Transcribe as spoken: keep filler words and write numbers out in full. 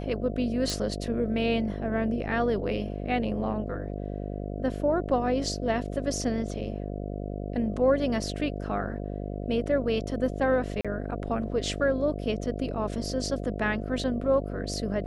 it would be useless to remain around the alleyway any longer. The four boys left the vicinity and, boarding a streetcar, made their way to the thoroughfare upon which were located the offices of the bankers and brokers who had